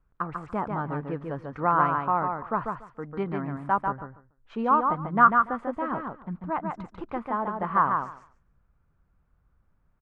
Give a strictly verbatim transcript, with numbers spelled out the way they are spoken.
Our stepmother gives us dry, hard crusts for dinner and supper. She often knocks us about and threatens to kick us out of the house.